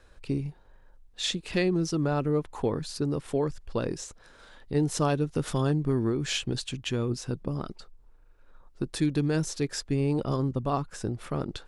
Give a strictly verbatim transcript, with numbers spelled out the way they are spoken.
She came as a matter of course in the fourth place, inside of the fine barouche Mister Joes had bought, the two domestics being on the box in front.